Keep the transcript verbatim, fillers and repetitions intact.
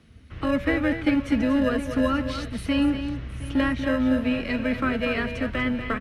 Our favorite thing to do was to watch the same slasher movie every Friday after band practice.